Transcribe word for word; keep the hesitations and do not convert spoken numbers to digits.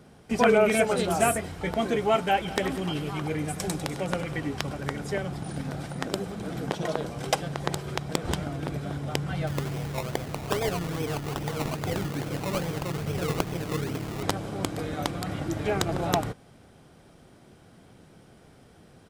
Poi l'indirizzo, scusate, per quanto riguarda il telefonino di Guerini, appunto, che cosa avrebbe detto padre Graziano? Non ce l'aveva, non l'ha mai avuto. Quello non era perché lui,